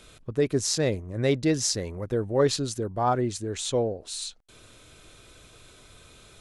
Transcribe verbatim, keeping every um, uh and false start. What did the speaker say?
But they could sing, and they did sing with their voices, their bodies, their souls.